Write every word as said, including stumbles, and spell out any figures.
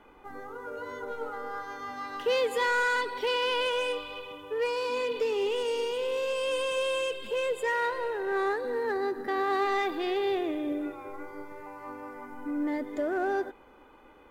खिजा खे वेंदी खिजा का है न तो